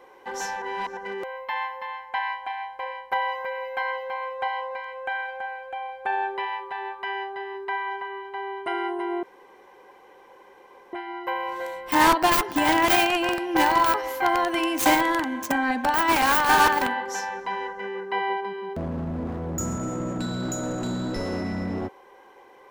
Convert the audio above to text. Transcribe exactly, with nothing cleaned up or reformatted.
How about getting off of these antibiotics?